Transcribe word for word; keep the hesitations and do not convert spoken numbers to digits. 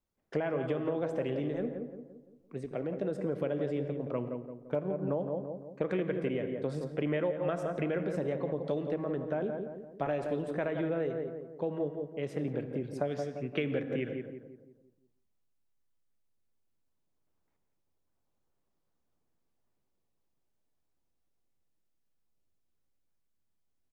Claro, yo no gastaría el dinero, principalmente no es que me fuera al día siguiente a comprar un carro, no, creo que lo invertiría. Entonces, primero, más, primero empezaría como todo un tema mental para después buscar ayuda de cómo es el invertir, ¿sabes? En qué invertir.